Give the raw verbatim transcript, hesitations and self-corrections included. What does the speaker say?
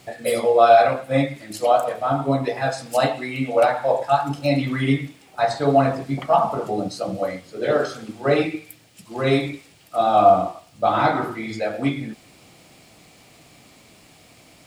That's me a whole lot, I don't think. And so I, if I'm going to have some light reading, or what I call cotton candy reading, I still want it to be profitable in some way. So there are some great, great uh, biographies that we can